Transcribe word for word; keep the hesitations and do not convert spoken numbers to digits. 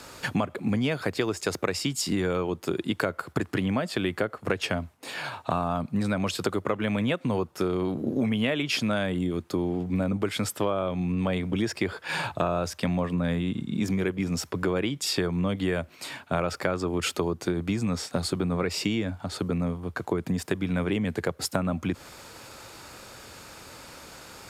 Марк, мне хотелось тебя спросить вот, и как предпринимателя, и как врача. А, не знаю, может, такой проблемы нет, но вот у меня лично и вот у, наверное, большинства моих близких, а, с кем можно из мира бизнеса поговорить, многие рассказывают, что вот бизнес, особенно в России, особенно в какое-то нестабильное время, такая постоянная амплитуда.